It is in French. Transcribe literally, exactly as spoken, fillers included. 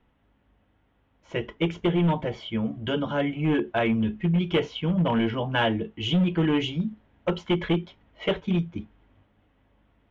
Cette expérimentation donnera lieu à une publication dans le journal Gynécologie, Obstétrique, Fertilité.